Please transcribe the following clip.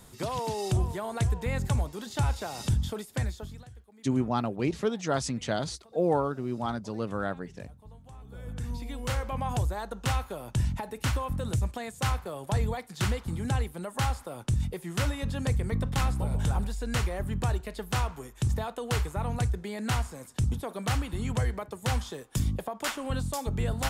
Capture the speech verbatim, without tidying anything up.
Go. You don't like the dance? Come on, do the cha-cha. Shorty Spanish, so she like to do we want to wait for the dressing chest, or do we want to deliver everything? She get worried about my hoes, I had to block her. Had to kick off the list, I'm playing soccer. Why you acting Jamaican? You not even a roster. If you really a Jamaican, make the pasta. I'm just a nigga everybody catch a vibe with. Stay out the way, cause I don't like to be in nonsense. You talking about me, then you worry about the wrong shit. If I put you in a song, it'd be a long